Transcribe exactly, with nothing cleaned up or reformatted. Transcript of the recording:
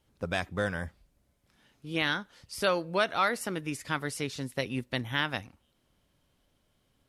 the back burner. Yeah. So what are some of these conversations that you've been having?